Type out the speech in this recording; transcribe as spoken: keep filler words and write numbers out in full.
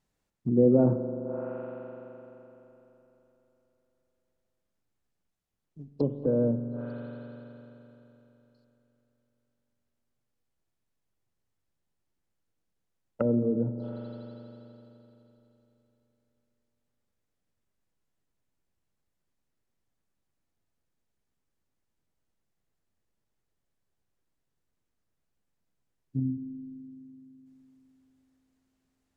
ليه بقى؟ بص، حلو ده.